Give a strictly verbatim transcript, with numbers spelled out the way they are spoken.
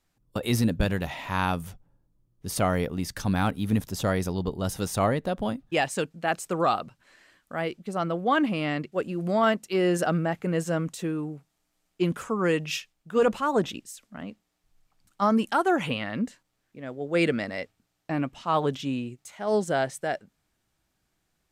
well, isn't it better to have the sorry at least come out, even if the sorry is a little bit less of a sorry at that point? Yeah, so that's the rub, right? Because on the one hand, what you want is a mechanism to encourage good apologies, right? On the other hand, you know, well, wait a minute. An apology tells us that